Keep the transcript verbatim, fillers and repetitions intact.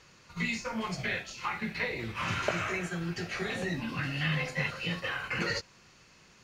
Be someone's bitch. I could pay you. He thinks I'm with the prison. We're not exactly a doctor.